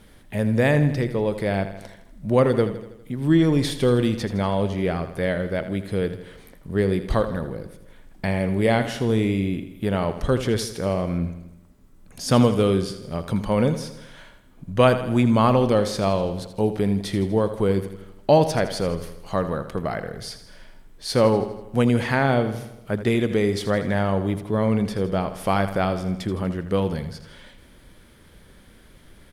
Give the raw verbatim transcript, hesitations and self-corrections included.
And then take a look at what are the really sturdy technology out there that we could really partner with. And we actually, you know, purchased um, some of those uh, components, but we modeled ourselves open to work with all types of hardware providers. So when you have a database right now, we've grown into about five thousand two hundred buildings.